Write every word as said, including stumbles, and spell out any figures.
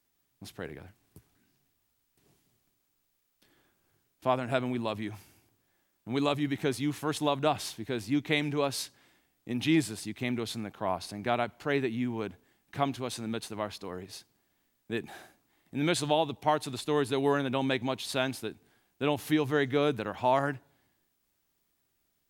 Let's pray together. Father in heaven, we love you. And we love you because you first loved us, because you came to us in Jesus. You came to us in the cross. And God, I pray that you would come to us in the midst of our stories. That in the midst of all the parts of the stories that we're in that don't make much sense, that they don't feel very good, that are hard,